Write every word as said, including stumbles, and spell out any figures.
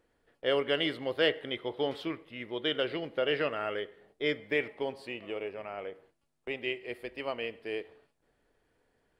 è organismo tecnico consultivo della Giunta regionale e del Consiglio regionale. Quindi effettivamente